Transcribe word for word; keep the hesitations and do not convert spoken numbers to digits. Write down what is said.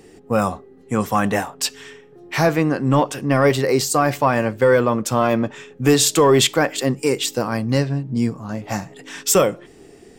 Well, you'll find out. Having not narrated a sci-fi in a very long time, this story scratched an itch that I never knew I had. So,